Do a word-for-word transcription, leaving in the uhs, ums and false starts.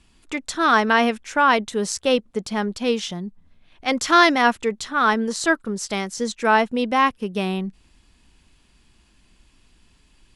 After time I have tried to escape the temptation, and time after time the circumstances drive me back again.